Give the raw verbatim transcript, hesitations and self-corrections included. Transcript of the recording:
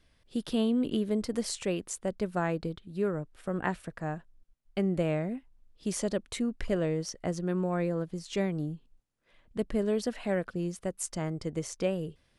He came even to the straits that divided Europe from Africa, and there he set up two pillars as a memorial of his journey, the pillars of Heracles that stand to this day.